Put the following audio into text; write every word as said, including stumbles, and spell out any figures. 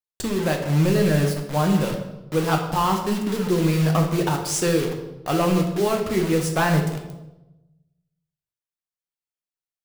to that Milner's wonder will have passed into the domain of the absurd, along with all previous vanity.